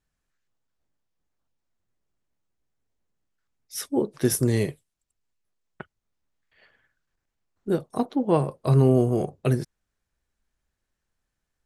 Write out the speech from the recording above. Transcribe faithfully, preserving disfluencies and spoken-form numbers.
そうですね。で、あとは、あの、あれです。